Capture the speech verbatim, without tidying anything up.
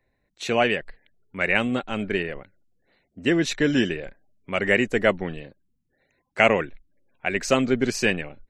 Человек. Марианна Андреева. Девочка Лилия. Маргарита Габуния. Король. Александра Берсенева.